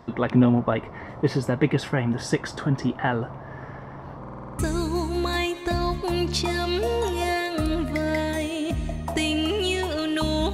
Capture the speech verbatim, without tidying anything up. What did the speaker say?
look like a normal bike. This is their biggest frame, the six twenty L.